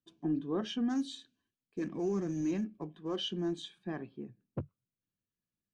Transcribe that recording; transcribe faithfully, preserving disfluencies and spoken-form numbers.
Om duorsumens kin oaren min op duorsumens fergje.